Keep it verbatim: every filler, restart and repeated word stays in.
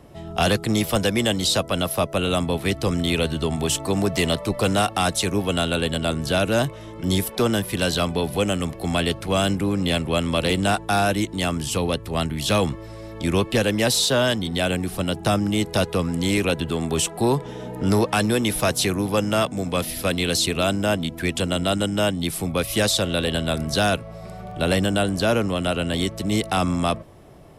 Araka ny fandamina ny sapana fampahalalam-baovao eto amin'ny Radio Don Bosco moa dia natokana ahatsiarovana lalaina analinjara ny fotoana ny filazam-baovao nanomboka omaly atoandro ny androany maraina ary ny amin'izao atoandro izao. Ireo mpiara-miasa ny niara niofana taminy tato amin'ny Radio Don Bosco no anio ny fahatsiarovana momba fifaneraserana ny toetra nananana ny fomba fiasa ny lalaina analinjara. Lalaina analinjara no anarana entiny amin'ny